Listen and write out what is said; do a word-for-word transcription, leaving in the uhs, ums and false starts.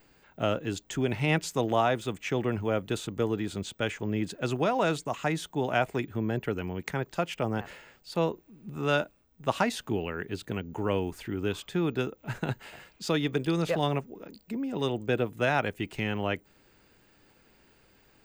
uh, is to enhance the lives of children who have disabilities and special needs, as well as the high school athlete who mentor them. And we kind of touched on that. So the the high schooler is going to grow through this too. To, so you've been doing this yep. long enough. Give me a little bit of that if you can, like,